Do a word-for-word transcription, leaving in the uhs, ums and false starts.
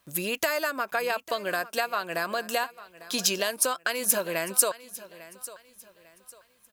वीट आयला म्हाका ह्या पंगडांतल्या वांगड्यांमदल्या किजिलांचो आनी झगड्यांचो.